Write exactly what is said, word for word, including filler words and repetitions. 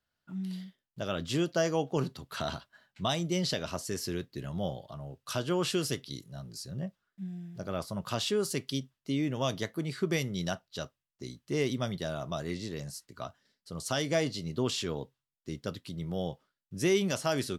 うん、だから渋滞が起こるとか満員電車が発生するっていうのはもうあの過剰集積なんですよね、うん、だからその過集積っていうのは逆に不便になっちゃっていて、今みたいなまあレジリエンスっていうかその災害時にどうしようって言った時にも全員がサービスを